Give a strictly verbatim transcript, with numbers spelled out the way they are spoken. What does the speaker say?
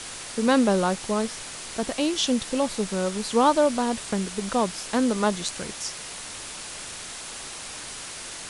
Remember, likewise, that the ancient philosopher was rather a bad friend of the gods and the magistrates.